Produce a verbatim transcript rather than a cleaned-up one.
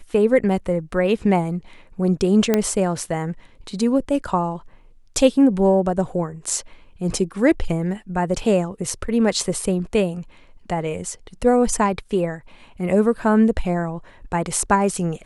favorite method of brave men, when danger assails them, to do what they call taking the bull by the horns, and to grip him by the tail is pretty much the same thing, that is, to throw aside fear and overcome the peril by despising it.